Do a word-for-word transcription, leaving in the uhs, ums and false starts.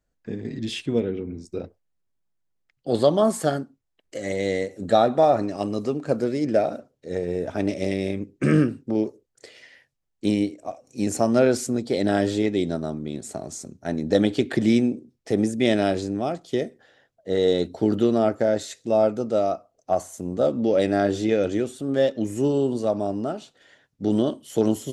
e, ilişki var aramızda. O zaman sen e, galiba hani anladığım kadarıyla e, hani e, bu i- insanlar arasındaki enerjiye de inanan bir insansın. Hani demek ki clean, temiz bir enerjin var ki e, kurduğun arkadaşlıklarda da aslında bu enerjiyi arıyorsun ve uzun zamanlar bunu sorunsuz